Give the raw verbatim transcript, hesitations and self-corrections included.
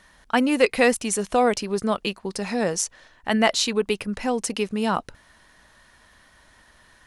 I knew that Kirsty's authority was not equal to hers, and that she would be compelled to give me up.